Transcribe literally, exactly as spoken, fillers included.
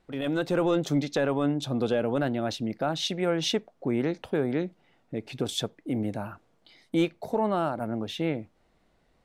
우리 렘넌트 여러분, 중직자 여러분, 전도자 여러분 안녕하십니까? 십이월 십구일 토요일 기도수첩입니다. 이 코로나라는 것이